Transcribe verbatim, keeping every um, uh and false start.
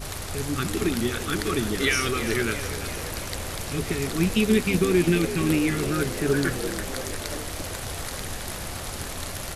I'm voting yes. I'm voting yes. Yeah, I would love to hear that. Okay, well, even if you voted no, Tony, you're a vote for the